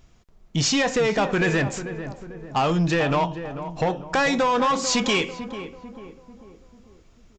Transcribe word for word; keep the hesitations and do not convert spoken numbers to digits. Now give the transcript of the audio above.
石屋製菓プレゼンツアウンジェイの北海道の四季。